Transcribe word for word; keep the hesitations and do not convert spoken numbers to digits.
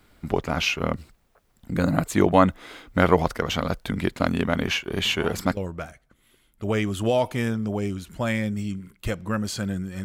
botlás generációban, mert rohadt kevesen lettünk itt annyiben, és, és ezt meg... The way he was walking, the way he was playing, he kept grimacing and, and